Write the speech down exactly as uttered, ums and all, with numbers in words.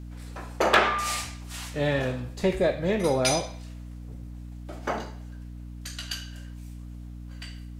and take that mandrel out.